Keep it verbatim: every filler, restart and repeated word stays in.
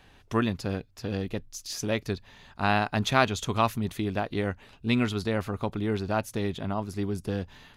brilliant to to get selected. Uh, and Cha just took off in midfield that year. Lingers was there for a couple of years at that stage, and obviously was the